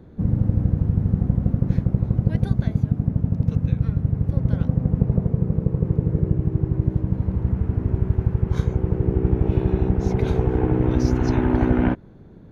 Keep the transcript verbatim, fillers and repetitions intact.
これ通ったでしょ。通ったよ。うん、通ったらしかも明日じゃん。